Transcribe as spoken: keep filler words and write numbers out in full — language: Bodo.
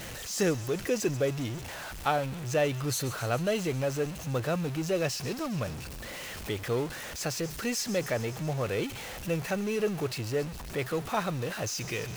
जोबोद गोजोनबाय दि आं जाय गुसु खालामनाय जेंनाजों मोगा-मोगि जागासिनो दंमोन, बेखौ सासे फ्रिज मेकानिक महरै नोंथांनि रोंग'थिजों बेखौ फाहामनो हासिगोन।